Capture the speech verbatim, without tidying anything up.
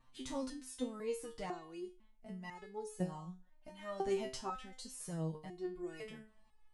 She told him stories of Dowey and Mademoiselle, and how they had taught her to sew and embroider.